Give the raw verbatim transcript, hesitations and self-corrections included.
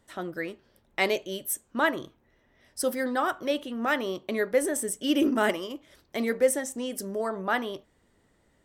hungry, and it eats money. So if you're not making money and your business is eating money and your business needs more money,